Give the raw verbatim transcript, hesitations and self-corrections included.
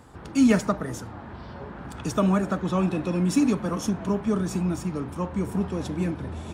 y ya está presa. Esta mujer está acusada de intento de homicidio, pero su propio recién nacido, el propio fruto de su vientre,